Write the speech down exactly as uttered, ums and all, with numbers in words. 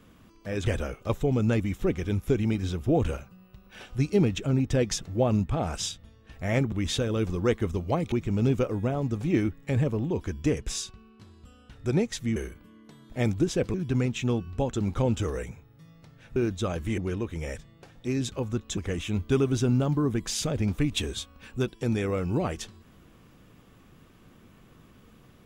as Ghetto, a former Navy frigate in thirty metres of water. The image only takes one pass, and when we sail over the wreck of the Waikato, we can manoeuvre around the view and have a look at depths. The next view, and this two-dimensional bottom contouring, bird's eye view we're looking at, is of the two location delivers a number of exciting features that in their own right